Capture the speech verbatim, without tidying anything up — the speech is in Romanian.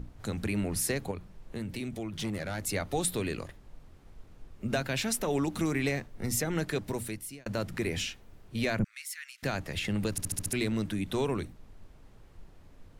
În primul secol, în timpul generației apostolilor? Dacă așa stau lucrurile, înseamnă că profeția a dat greș, iar mesianitatea și învățăturile Mântuitorului